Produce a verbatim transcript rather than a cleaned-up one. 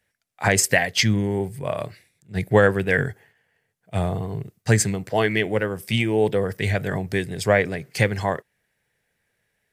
high statue of uh, like wherever they're uh, place of employment, whatever field, or if they have their own business, right? Like Kevin Hart.